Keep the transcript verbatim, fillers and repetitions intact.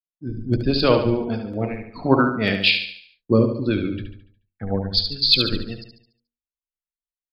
with this elbow and the one and a quarter inch low glued, and we're going to insert it in